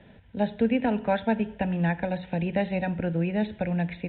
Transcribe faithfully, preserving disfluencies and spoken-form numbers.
L'estudi del cos va dictaminar que les ferides eren produïdes per un accident